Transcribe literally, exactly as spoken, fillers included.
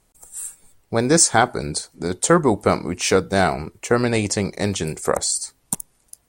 When this happened, the turbopump would shut down, terminating engine thrust.